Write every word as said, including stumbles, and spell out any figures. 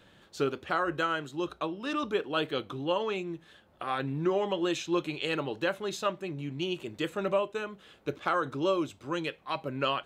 So the paradigms look a little bit like a glowing, uh, normal-ish looking animal. Definitely something unique and different about them. The Paraglows bring it up a notch.